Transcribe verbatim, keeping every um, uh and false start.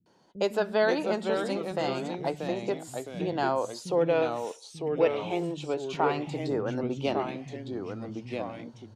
It's a very It's a very interesting thing. interesting I think thing. it's, I you think know, it's, sort you of know, sort what of Hinge was what trying to do Hinge in the was beginning. trying to do in the beginning.